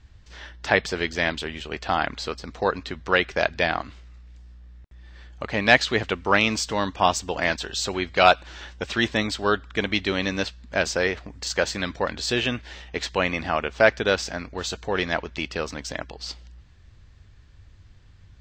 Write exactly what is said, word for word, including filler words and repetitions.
types of exams are usually timed, so it's important to break that down. Okay, next we have to brainstorm possible answers. So we've got the three things we're going to be doing in this essay: discussing an important decision, explaining how it affected us, and we're supporting that with details and examples.